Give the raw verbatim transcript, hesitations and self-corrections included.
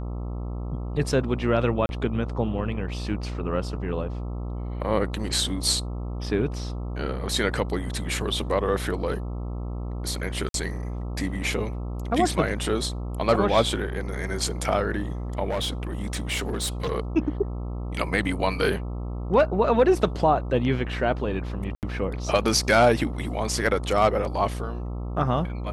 It said, would you rather watch Good Mythical Morning or Suits for the rest of your life? Uh, give me Suits. Suits? Yeah, I've seen a couple of YouTube shorts about it. I feel like it's an interesting T V show. It piques my interest. I'll never watch it in in its entirety. I'll watch it through YouTube shorts, but you know, maybe one day. What what what is the plot that you've extrapolated from YouTube shorts? Uh, this guy he he wants to get a job at a law firm. Uh huh. And like